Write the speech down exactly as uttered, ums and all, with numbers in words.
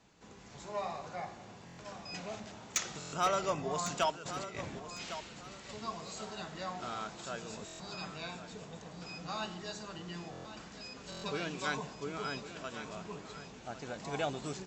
输了，大家。是他那个模式教的，他那个模式教的。就看我是设置两边哦。啊，下一个模式。设置两边，然后一边设到零点五。不用你按，不用按二点八。啊，这个这个亮度度数。